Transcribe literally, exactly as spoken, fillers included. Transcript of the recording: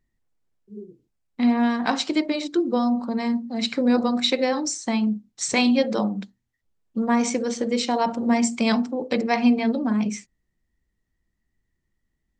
É, acho que depende do banco, né? Acho que o meu banco chega a uns cem, cem redondo. Mas se você deixar lá por mais tempo, ele vai rendendo mais.